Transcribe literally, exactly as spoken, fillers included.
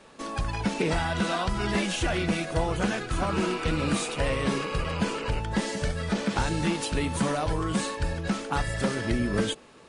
He had a lovely shiny coat and a curl in his tail, and he'd sleep for hours after he was